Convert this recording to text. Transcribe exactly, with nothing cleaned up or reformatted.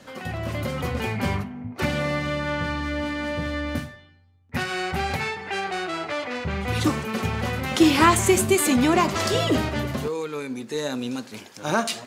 Pero, ¿qué hace este señor aquí? Yo lo invité a mi matrimonio. Ajá.